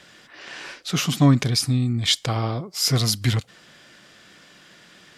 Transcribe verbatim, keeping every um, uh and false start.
Всъщност много интересни неща се разбират.